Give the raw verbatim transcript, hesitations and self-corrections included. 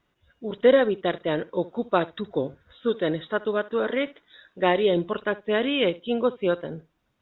Urtera bitartean okupatuko zuten estatubatuarrek garia inportatzeari ekingo zioten.